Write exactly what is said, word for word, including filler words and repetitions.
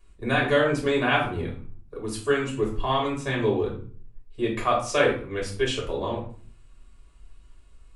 In that garden's main avenue, that was fringed with palm and sandalwood, he had caught sight of Miss Bishop alone.